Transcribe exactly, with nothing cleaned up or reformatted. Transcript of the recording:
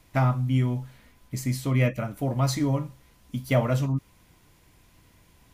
cambio, esta historia de transformación y que ahora son